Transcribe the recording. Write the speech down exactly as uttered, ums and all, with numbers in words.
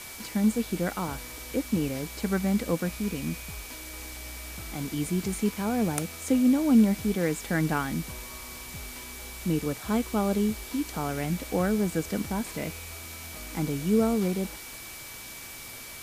turns the heater off, if needed, to prevent overheating. An easy-to-see power light so you know when your heater is turned on. Made with high-quality, heat-tolerant, or resistant plastic, and a U L rated